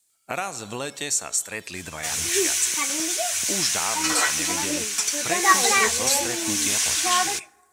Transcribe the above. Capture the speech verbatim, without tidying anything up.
Raz v lete sa stretli dvaja myšiaci. Už dávno sa nevideli, preto sa zo stretnutia potešili.